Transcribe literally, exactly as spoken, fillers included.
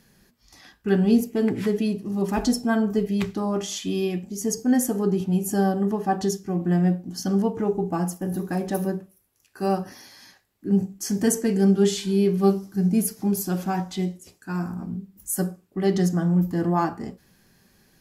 Plănuiți de vi vă faceți planul de viitor și vi se spune să vă odihniți, să nu vă faceți probleme, să nu vă preocupați, pentru că aici văd că sunteți pe gânduri și vă gândiți cum să faceți ca să culegeți mai multe roade.